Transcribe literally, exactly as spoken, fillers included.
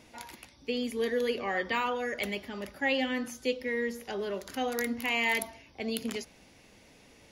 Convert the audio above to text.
These literally are a dollar, and they come with crayon stickers, a little coloring pad, and you can just